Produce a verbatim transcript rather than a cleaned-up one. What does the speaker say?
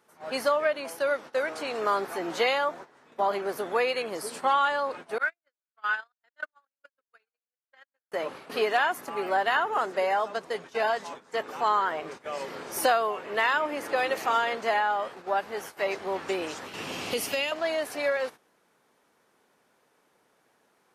He's already served thirteen months in jail while he was awaiting his trial, during his trial, and then while he was awaiting his sentencing. He had asked to be let out on bail, but the judge declined. So now he's going to find out what his fate will be. His family is here as